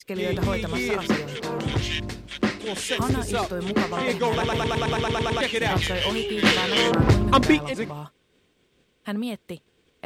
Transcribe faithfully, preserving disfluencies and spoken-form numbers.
Opiskelijoita hoitamassa asiointiin. Hanna istui mukavan pehmeällä. Katsoi ohi piilevää näkymään kuin mykkää. Hän mietti,